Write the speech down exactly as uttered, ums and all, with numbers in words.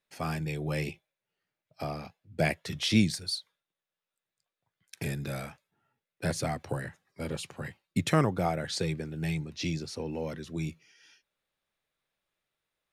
find their way uh, back to Jesus. And uh, that's our prayer. Let us pray. Eternal God, our Savior, in the name of Jesus, oh Lord, as we